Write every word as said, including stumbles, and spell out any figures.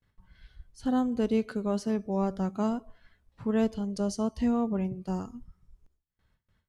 사람들이 그것을 모아다가 불에 던져서 태워버린다.